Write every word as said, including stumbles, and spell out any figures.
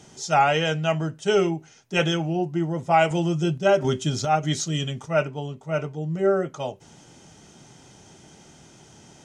Messiah, and number two, that it will be revival of the dead, which is obviously an incredible, incredible miracle.